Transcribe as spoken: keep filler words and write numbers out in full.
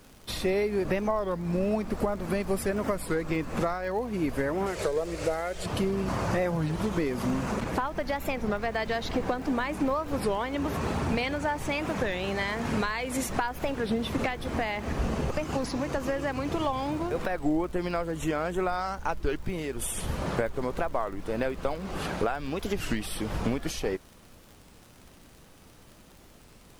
Cheio, demora muito, quando vem você não consegue entrar, é horrível, é uma calamidade que é horrível mesmo. Falta de assento, na verdade eu acho que quanto mais novos os ônibus, menos assento tem, né? Mais espaço tem pra gente ficar de pé. O percurso muitas vezes é muito longo. Eu pego o terminal de Ângela até Pinheiros, perto do meu trabalho, entendeu? Então lá é muito difícil, muito cheio.